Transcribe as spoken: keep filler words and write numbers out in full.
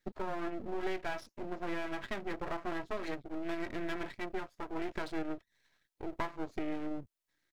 con muletas hemos salido de emergencia por razones obvias. En una, en una emergencia obstaculizas el, el paso sin,